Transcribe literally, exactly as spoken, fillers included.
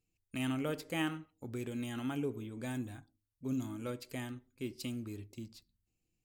Nino loc ken obedo nino ma lobo Uganda gunono loc ken ki icing British.